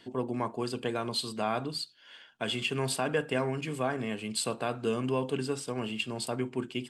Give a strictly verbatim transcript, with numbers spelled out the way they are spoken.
por alguma coisa pegar nossos dados, a gente não sabe até onde vai, né? A gente só tá dando autorização, a gente não sabe o porquê que